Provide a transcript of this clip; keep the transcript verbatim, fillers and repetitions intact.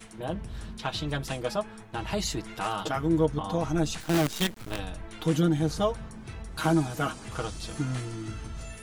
자신감 생겨서 난 할 수 있다. 작은 것부터 어. 하나씩 하나씩 네. 도전해서 가능하다. 그렇죠. 음.